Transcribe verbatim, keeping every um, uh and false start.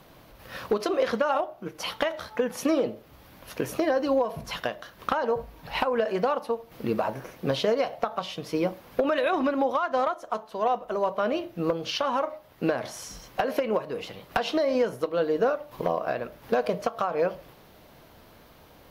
وتم إخضاعه للتحقيق ثلاث سنين. في ثلاث سنين هذه هو في التحقيق. قالوا حول إدارته لبعض المشاريع الطاقة الشمسية، ومنعوه من مغادرة التراب الوطني من شهر مارس ألفين وواحد وعشرين. أشنا هي الزبلة اللي دار الله أعلم، لكن التقارير